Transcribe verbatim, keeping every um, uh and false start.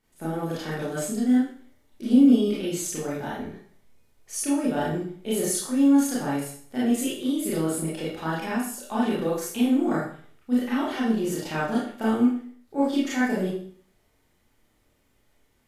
Phone all the time to listen to them? You need a Story Button. Story Button is a screenless device that makes it easy to listen to Kit podcasts, audiobooks, and more without having to use a tablet, phone, or keep track of me.